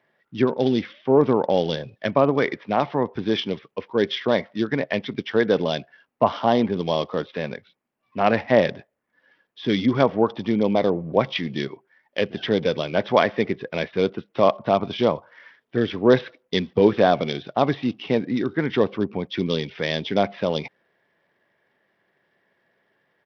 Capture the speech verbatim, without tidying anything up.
you're only further all in. And by the way, it's not from a position of, of great strength. You're going to enter the trade deadline behind in the wildcard standings, not ahead. So you have work to do no matter what you do at the trade deadline. That's why I think it's, and I said at the top, top of the show, there's risk in both avenues. Obviously, you can't, you're going to draw three point two million fans. You're not selling